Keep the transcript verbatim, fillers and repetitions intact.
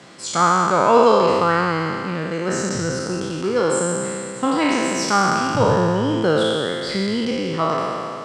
strong girls around, you know, they listen to the squeaky wheels. And sometimes it's the strong people who need those groups, who need to be helped.